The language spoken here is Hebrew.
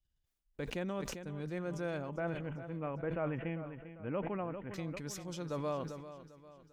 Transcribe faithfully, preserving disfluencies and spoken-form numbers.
בכנות, אתם יודעים את זה, הרבה אנשים נכנסים להרבה תהליכים, ולא כולם מצליחים, כי בסופו של דבר,